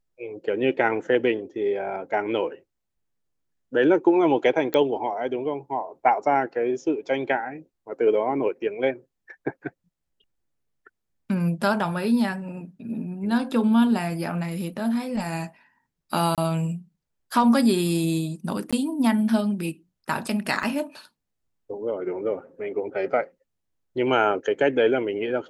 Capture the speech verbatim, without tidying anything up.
Ừ, kiểu như càng phê bình thì uh, càng nổi. Đấy là cũng là một cái thành công của họ ấy, đúng không? Họ tạo ra cái sự tranh cãi và từ đó nổi tiếng lên. Ừ, tớ đồng ý nha. Nói chung á, là dạo này thì tớ thấy là ờ, không có gì nổi tiếng nhanh hơn việc tạo tranh cãi hết. Đúng rồi, đúng rồi, mình cũng thấy vậy. Nhưng mà cái cách đấy là mình nghĩ là không